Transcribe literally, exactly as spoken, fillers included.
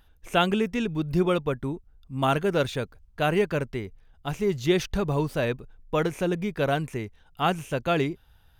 सांगलीतील बुद्धिबळपटू, मार्गदर्शक, कार्यकर्ते असे ज्येष्ठ भाऊसाहेब पडसलगीकरांचे आज सकाळी